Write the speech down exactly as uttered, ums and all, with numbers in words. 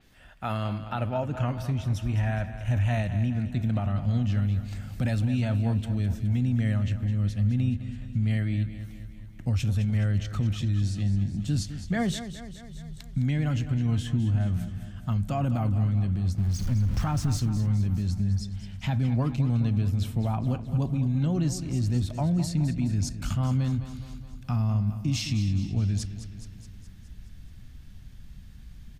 Um, out of all the conversations we have, have had, and even thinking about our own journey, but as we have worked with many married entrepreneurs and many married, or should I say marriage coaches, and just marriage, married entrepreneurs who have um, thought about growing their business, in the process of growing their business, have been working on their business for a while, what, what we notice is there's always seemed to be this common um, issue or this